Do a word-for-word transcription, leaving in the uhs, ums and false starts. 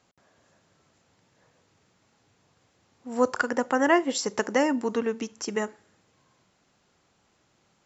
вот когда понравишься тогда и буду любить тебя